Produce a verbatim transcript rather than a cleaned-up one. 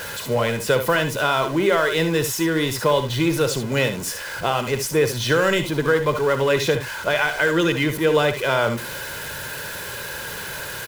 point. And so, friends, uh, we are in this series called Jesus Wins. Um, it's this journey to the great book of Revelation. I, I really do feel like... Um,